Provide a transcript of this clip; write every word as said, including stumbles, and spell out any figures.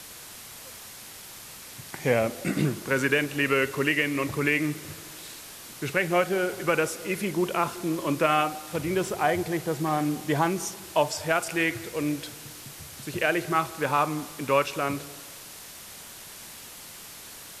Herr Präsident, liebe Kolleginnen und Kollegen! Wir sprechen heute über das E F I-Gutachten, und da verdient es eigentlich, dass man die Hand aufs Herz legt und sich ehrlich macht. Wir haben in Deutschland